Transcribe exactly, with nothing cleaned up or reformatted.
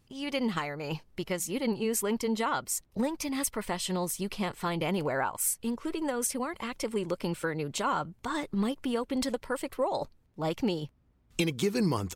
You didn't hire me because you didn't use LinkedIn Jobs. LinkedIn has professionals you can't find anywhere else, including those who aren't actively looking for a new job, but might be open to the perfect role, like me. In a given month,